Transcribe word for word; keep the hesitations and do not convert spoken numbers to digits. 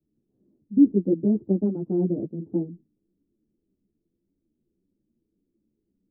This is the best Prata Masala that I can find.